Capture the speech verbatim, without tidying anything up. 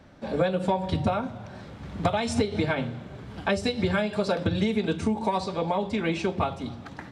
I went to form Kita, but I stayed behind. I stayed behind because I believe in the true cause of a multiracial party.